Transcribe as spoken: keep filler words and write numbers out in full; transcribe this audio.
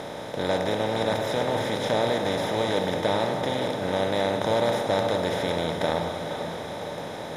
La denominazione ufficiale dei suoi abitanti non è ancora stata definita.